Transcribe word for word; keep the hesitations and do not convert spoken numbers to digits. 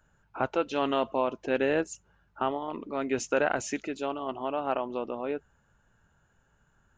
حتی جانا پارترز، همان گانگستر اسیر که جان آنها را حرامزاده‌های